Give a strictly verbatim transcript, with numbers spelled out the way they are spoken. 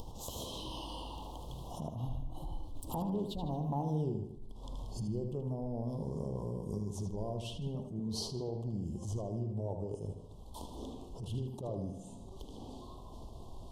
Angličané mají jedno zvláštní úsloví zajímavé. Říkají,